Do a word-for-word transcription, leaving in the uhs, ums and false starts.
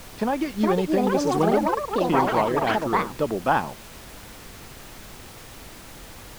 Can I get you anything, Missus Wyndham? He inquired after a double bow.